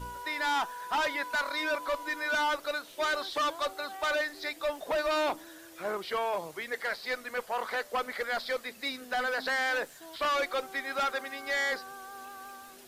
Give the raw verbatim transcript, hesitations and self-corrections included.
Ahí está River con dignidad, con esfuerzo, con transparencia y con juego. Yo vine creciendo y me forjé con mi generación distinta a la de ayer. Soy continuidad de mi niñez.